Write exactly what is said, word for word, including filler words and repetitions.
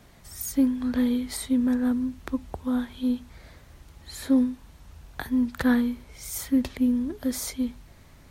Singlei suimilam pakua hi zung an kai siling a si.